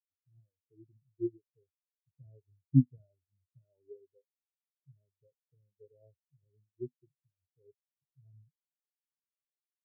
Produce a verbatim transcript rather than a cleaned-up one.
Uh, so we didn't visit the one thousand, two thousand mile way, but uh, but uh, but uh, uh, in distance now. So um,